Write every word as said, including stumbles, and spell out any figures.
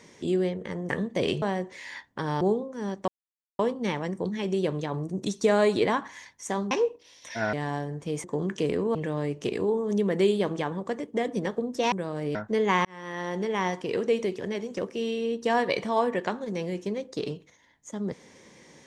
Yêu em, anh sẵn tiện, ơ, ờ, muốn, ơ, tối tối nào anh cũng hay đi vòng vòng đi chơi vậy đó, xong tháng À. ờ, thì s cũng, kiểu, rồi, kiểu nhưng mà đi vòng vòng hông có đích đến thì nó cũng chán rồi, À. nên là nên là, kiểu, đi từ chỗ này đến chỗ kia chơi vậy thôi, rồi có người này người kia nói chuyện, xong mình